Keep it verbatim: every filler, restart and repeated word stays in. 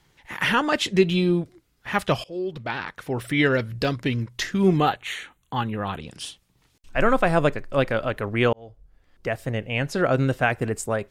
How much did you have to hold back for fear of dumping too much on your audience? I don't know if I have like a like a like a real definite answer other than the fact that it's like